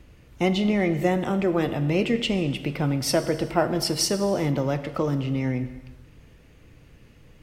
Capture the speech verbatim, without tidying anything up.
Engineering then underwent a major change, becoming separate departments of civil and electrical engineering.